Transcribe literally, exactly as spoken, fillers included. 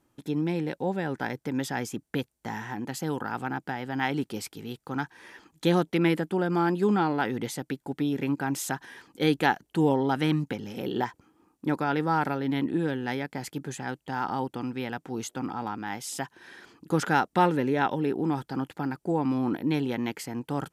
meille ovelta, ettemme saisi pettää häntä seuraavana päivänä eli keskiviikkona. Kehotti meitä tulemaan junalla yhdessä pikkupiirin kanssa, eikä tuolla vempeleellä, joka oli vaarallinen yöllä, ja käski pysäyttää auton vielä puiston alamäessä, koska palvelija oli unohtanut panna kuomuun neljänneksen torttua.